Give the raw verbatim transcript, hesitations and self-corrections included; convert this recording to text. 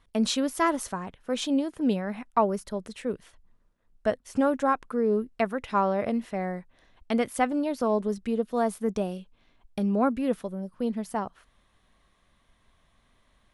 and she was satisfied, for she knew the mirror always told the truth. But Snowdrop grew ever taller and fairer, and at seven years old was beautiful as the day, and more beautiful than the queen herself.